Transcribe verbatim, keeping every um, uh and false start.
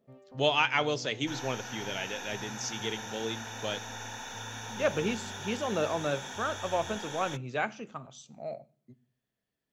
Well, I, I will say he was one of the few that I, did, I didn't see getting bullied, but yeah, but he's he's on the on the front of offensive linemen. He's actually kind of small.